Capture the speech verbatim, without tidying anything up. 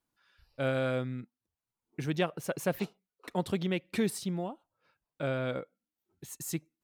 Euh, je veux dire, ça, ça fait entre guillemets que six mois. Euh, c'est